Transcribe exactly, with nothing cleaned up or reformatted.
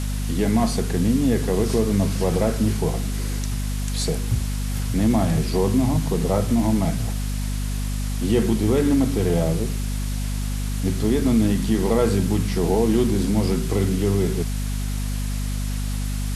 Є маса каміння, яка викладена в квадратній формі. Все. Немає жодного квадратного метра. Є будівельні матеріали, відповідно на які в разі будь-чого люди зможуть пред'явити